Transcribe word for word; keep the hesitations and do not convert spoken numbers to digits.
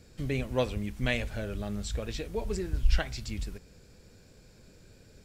Being at Rotherham, you may have heard of London Scottish. What was it that attracted you to the